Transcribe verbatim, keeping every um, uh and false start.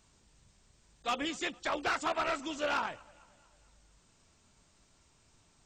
तो अभी सिर्फ चौदह सौ बरस गुजरा है।